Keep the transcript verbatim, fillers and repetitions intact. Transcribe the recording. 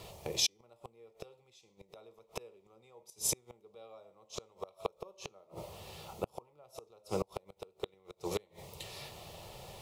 שאם אנחנו נהיה יותר גמישים, נדע לוותר, אם לא נהיה אובססיביים לגבי הרעיונות שלנו וההחלטות שלנו, אנחנו יכולים לעשות לעצמנו חיים יותר קלים וטובים.